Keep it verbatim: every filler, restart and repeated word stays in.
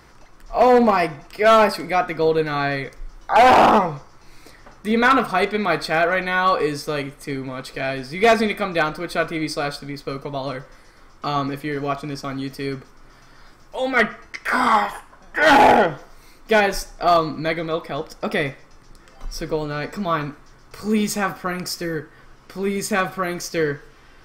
Oh my gosh, we got the golden eye. Oh! The amount of hype in my chat right now is like too much, guys. You guys need to come down twitch dot T V slash the beast pokeballer um, if you're watching this on YouTube. Oh my god! Guys, um, Mega Milk helped. Okay, so golden eye, come on. Please have Prankster. Please have Prankster.